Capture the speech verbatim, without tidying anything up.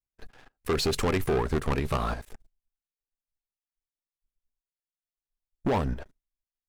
verses twenty-four through twenty-five. one.